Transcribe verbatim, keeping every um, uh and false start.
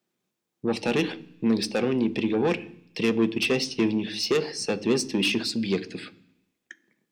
Во-вторых, многосторонние переговоры требуют участия в них всех соответствующих субъектов.